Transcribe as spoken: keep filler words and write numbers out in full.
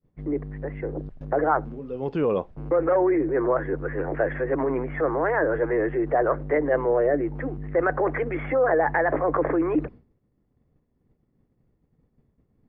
Une station. Pas grave. Bon, de l'aventure alors. Ouais, bah oui, mais moi, je, enfin, je faisais mon émission à Montréal. J'avais, j'étais à l'antenne à Montréal et tout. C'était ma contribution à la, à la francophonie.